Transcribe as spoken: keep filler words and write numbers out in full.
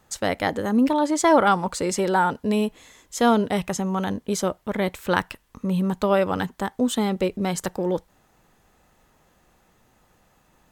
kasveja käytetään, minkälaisia seuraamuksia sillä on, niin se on ehkä semmoinen iso red flag, mihin mä toivon, että useampi meistä kuluttaa.